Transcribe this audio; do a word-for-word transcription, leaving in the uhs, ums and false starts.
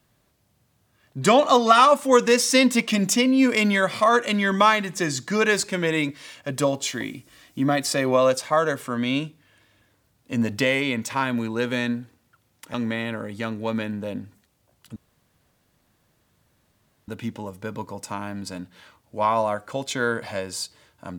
Don't allow for this sin to continue in your heart and your mind. It's as good as committing adultery. You might say, well, it's harder for me in the day and time we live in, a young man or a young woman, than the people of biblical times. And while our culture has um,